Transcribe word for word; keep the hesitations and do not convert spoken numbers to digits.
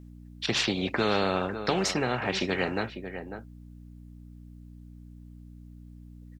这是一个东西呢，还是一个人呢？是一个人呢？